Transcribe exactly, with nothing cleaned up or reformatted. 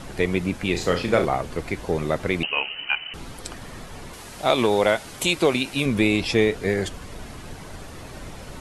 M D P e soci dall'altro, che con la previsione. Allora, titoli invece eh,